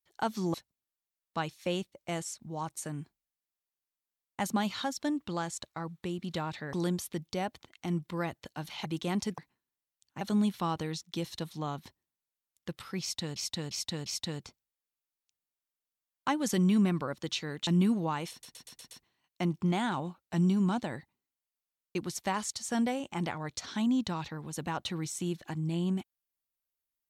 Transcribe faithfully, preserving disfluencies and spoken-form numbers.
of Love by Faith S. Watson. As my husband blessed our baby daughter, glimpsed the depth and breadth of heaven, began to Heavenly Father's gift of love, the priesthood stood, stood, stood. I was a new member of the church, a new wife, and now a new mother. It was Fast Sunday, and our tiny daughter was about to receive a name